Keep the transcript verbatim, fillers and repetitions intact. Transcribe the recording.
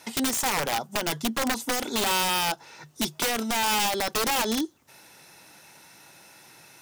Imágenes ahora. Bueno, aquí podemos ver la izquierda lateral.